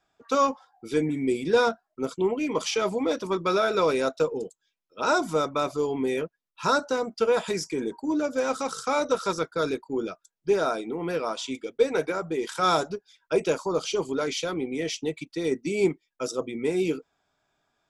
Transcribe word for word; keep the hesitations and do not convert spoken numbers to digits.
אותו, וממילא אנחנו אומרים, עכשיו הוא מת, אבל בלילה הוא היה טהור. רבא בא ואומר, הטעם תראה חזקה לכולה, ואח אחד החזקה לכולה. דהיינו, אומר רש"י, גבי נגע באחד, היית יכול לחשוב אולי שם אם יש שני קטעי עדים, אז רבי מאיר